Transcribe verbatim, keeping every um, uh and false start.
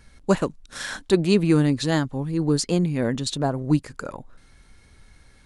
Well, to give you an example, he was in here just about a week ago.